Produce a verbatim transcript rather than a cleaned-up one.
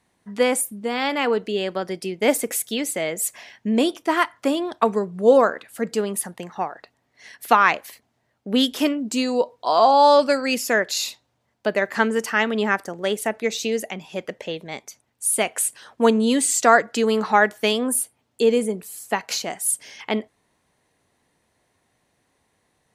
this, then I would be able to do this excuses. Make that thing a reward for doing something hard. Five, we can do all the research, but there comes a time when you have to lace up your shoes and hit the pavement. Six, when you start doing hard things, it is infectious. And